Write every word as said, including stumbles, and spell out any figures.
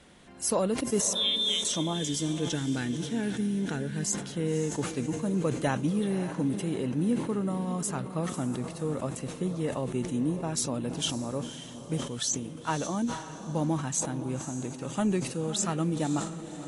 سوالات بس شما عزیزان رو جمع‌بندی کردیم. قرار هست که گفتگو کنیم با دبیر کمیته علمی کرونا سرکار خانم دکتر عاطفه عابدینی و سوالات شما رو بپرسیم. الان با ما هستن گویا خانم دکتر. خانم دکتر سلام میگم.